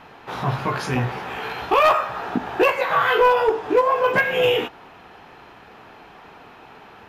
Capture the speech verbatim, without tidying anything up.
Oh, fuck's sake. Oh! Let's go! You want my baby!